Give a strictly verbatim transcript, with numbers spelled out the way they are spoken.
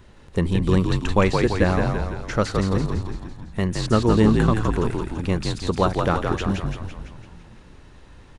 Then he blinked twice at Dal, trustingly, and snuggled in comfortably against the Black Doctor's neck.